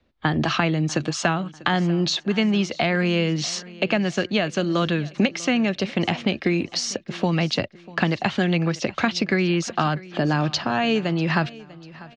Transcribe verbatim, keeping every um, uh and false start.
and the highlands of the south. And within these areas, again, there's a, yeah, there's a lot of mixing of different ethnic groups. The four major kind of ethno-linguistic categories are the Lao Tai, then you have